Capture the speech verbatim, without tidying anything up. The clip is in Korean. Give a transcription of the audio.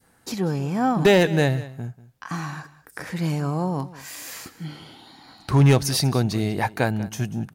킬로예요? 네, 네. 아, 그래요? 돈이 없으신 건지 약간 주,